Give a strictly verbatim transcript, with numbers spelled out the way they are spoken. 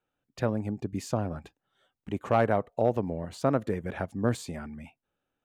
telling him to be silent. But he cried out all the more, "Son of David, have mercy on me."